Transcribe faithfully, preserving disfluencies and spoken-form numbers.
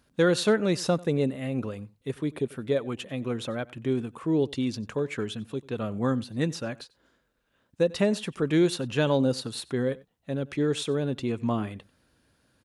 There is certainly something in angling, if we could forget which anglers are apt to do the cruelties and tortures inflicted on worms and insects, that tends to produce a gentleness of spirit and a pure serenity of mind.